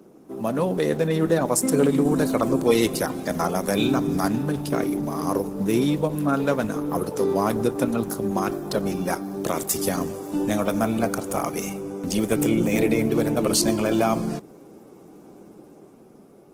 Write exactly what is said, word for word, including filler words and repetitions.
മനോവേദനയുടെ അവസ്ഥകളിലൂടെ കടന്നു പോയേക്കാം. എന്നാൽ അതെല്ലാം നന്മയ്ക്കായി മാറും. ദൈവം നല്ലവനാ. അവിടുത്തെ വാഗ്ദത്തങ്ങൾക്ക് മാറ്റമില്ല. പ്രാർത്ഥിക്കാം. ഞങ്ങളുടെ നല്ല കർത്താവേ, ജീവിതത്തിൽ നേരിടേണ്ടി വരുന്ന പ്രശ്നങ്ങളെല്ലാം